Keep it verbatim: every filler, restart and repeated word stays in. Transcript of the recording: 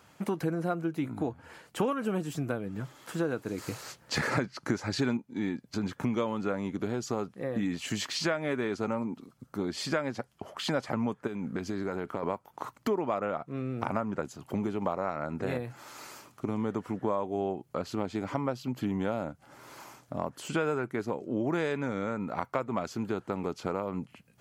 또 되는 사람들도 있고 음. 조언을 좀 해주신다면요, 투자자들에게. 제가 그 사실은 전 금감원장이기도 해서 예. 이 주식 시장에 대해서는 그 시장에 혹시나 잘못된 메시지가 될까봐 극도로 말을 음. 안 합니다. 공개적으로 말을 안 하는데 예. 그럼에도 불구하고 말씀하신 한 말씀 드리면 어, 투자자들께서 올해는 아까도 말씀드렸던 것처럼